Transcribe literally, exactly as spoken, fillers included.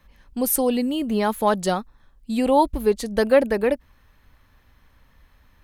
Mussolini ਦੀਆਂ ਫੌਜਾਂ Europe ਵਿਚ ਦਗੜ ਦਗੜ